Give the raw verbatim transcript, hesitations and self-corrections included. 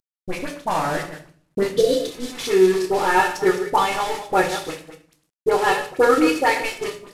With the card, the date you choose will ask your final question. You'll have thirty seconds to